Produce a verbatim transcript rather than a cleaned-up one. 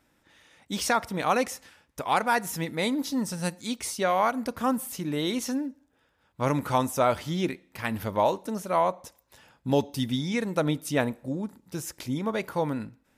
Ich sagte mir, Alex, du arbeitest mit Menschen so seit x Jahren, du kannst sie lesen. Warum kannst du auch hier keinen Verwaltungsrat motivieren, damit sie ein gutes Klima bekommen?